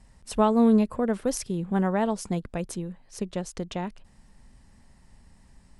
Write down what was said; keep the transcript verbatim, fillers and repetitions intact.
"Swallowing a quart of whiskey when a rattlesnake bites you," suggested Jack.